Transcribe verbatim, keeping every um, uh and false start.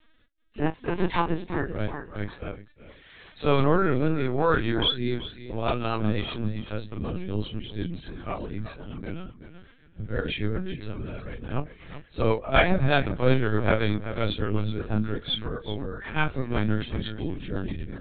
That's, that's the toughest part. Right, right. So in order to win the award, you receive a lot of nominations and testimonials from students and colleagues, and I'm going to embarrass you and read some of that right now. So I have had the pleasure of having Professor Elizabeth Hendricks for over half of my nursing school journey to